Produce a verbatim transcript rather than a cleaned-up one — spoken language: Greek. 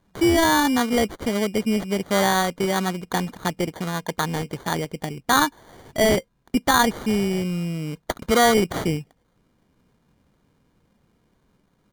διαδικασία, να βλέπεις ξέρω εγώ τεχνική συμπεριφορά, επειδή άμα δεν το κάνεις το χαρτί ρίξε να κατανάλει τη χάρια κτλ. Ε, υπάρχει πρόληψη